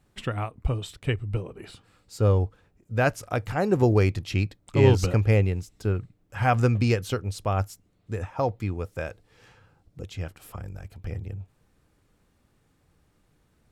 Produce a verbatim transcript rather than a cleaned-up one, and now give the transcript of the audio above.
extra outpost capabilities. So that's a kind of a way to cheat is companions, to have them be at certain spots that help you with that. But you have to find that companion.